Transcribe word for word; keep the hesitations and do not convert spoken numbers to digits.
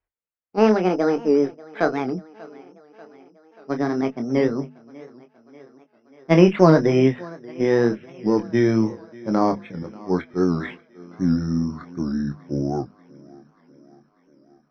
And we're going to go into programming. We're going to make a new. And each one of these is, will do an option. Of course, there's two, three, four,